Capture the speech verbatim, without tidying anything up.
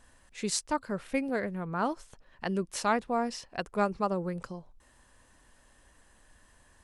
She stuck her finger in her mouth and looked sidewise at Grandmother Winkle.